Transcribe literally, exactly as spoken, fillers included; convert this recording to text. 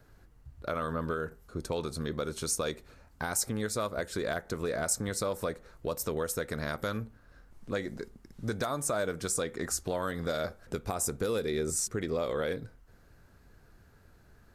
I don't remember who told it to me, but it's just like asking yourself, actually actively asking yourself, like, what's the worst that can happen? Like, the, the downside of just like exploring the, the possibility is pretty low, right?